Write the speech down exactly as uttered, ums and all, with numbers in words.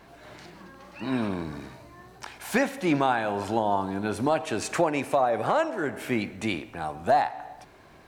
Hmm. fifty miles long and as much as twenty-five hundred feet deep. Now that